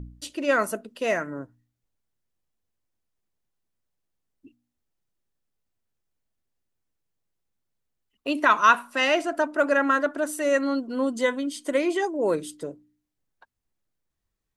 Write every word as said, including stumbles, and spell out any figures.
de criança pequena? Então, a festa está programada para ser no, no dia vinte e três de agosto.